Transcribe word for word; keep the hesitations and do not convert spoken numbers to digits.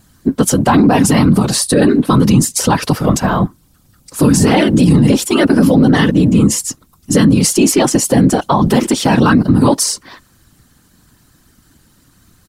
dat ze dankbaar zijn voor de steun van de dienst Slachtoffenonthaal. Voor zij die hun richting hebben gevonden naar die dienst, zijn de justitieassistenten al dertig jaar lang een rots